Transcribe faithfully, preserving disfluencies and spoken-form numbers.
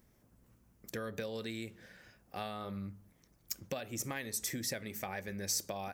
durability. Um, but he's minus two seventy-five in this spot.